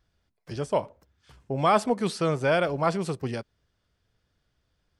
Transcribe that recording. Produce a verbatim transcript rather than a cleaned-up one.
Veja só. O máximo que o Suns era, o máximo que o Suns podia